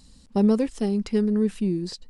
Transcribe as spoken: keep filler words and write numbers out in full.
My mother thanked him and refused,